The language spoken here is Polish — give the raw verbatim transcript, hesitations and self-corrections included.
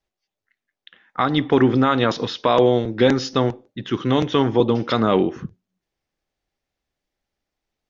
Ani porównania z ospałą, gęstą i cuchnącą wodą kanałów.